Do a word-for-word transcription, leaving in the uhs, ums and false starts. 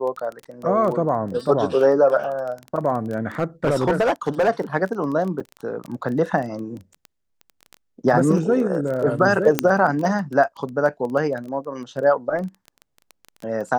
واقع، لكن اه لو طبعا البادجت طبعا قليله بقى. طبعا يعني حتى بس لو خد بدأت بالك خد بالك الحاجات الاونلاين بت مكلفه يعني بس يعني مش زي ال- مش الظاهر زي ال- الظاهر عنها. لا خد بالك والله، يعني معظم المشاريع اونلاين آه، ساعات